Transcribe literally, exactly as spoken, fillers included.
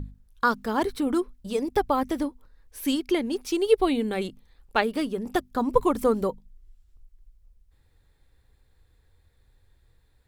ఆ కారు చూడు ఎంత పాతదో. సీట్లన్నీ చినిగిపోయున్నాయి, పైగా ఎంత కంపు కొడుతోందో.